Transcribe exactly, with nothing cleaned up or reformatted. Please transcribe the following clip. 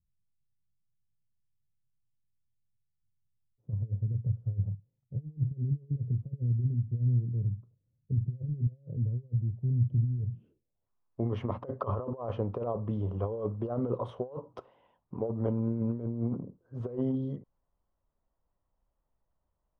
صحيح، إجابتك صحيحة. عمومًا خلّيني أقول لك الفرق ما بين البيانو والأورج. البيانو ده اللي هو بيكون كبير ومش محتاج كهربا عشان تلعب بيه، اللي هو بيعمل أصوات م من من زي